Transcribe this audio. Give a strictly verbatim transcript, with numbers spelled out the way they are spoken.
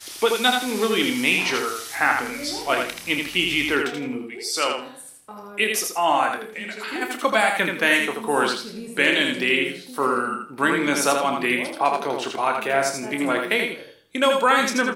but nothing really major happens, like in P G thirteen movies. So it's odd. And I have to go back and thank, of course, Ben and Dave for bringing this up on Dave's Pop Culture Podcast and being like, hey, you know, Brian's never